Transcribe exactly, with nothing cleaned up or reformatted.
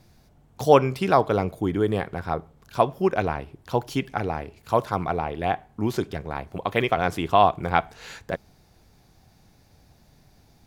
คนที่เรากำลังคุยด้วยเนี่ยนะครับเขาพูดอะไรเขาคิดอะไรเขาทำอะไรและรู้สึกอย่างไรผมเอาแค่นี้ก่อนนะสี่ข้อนะครับแต่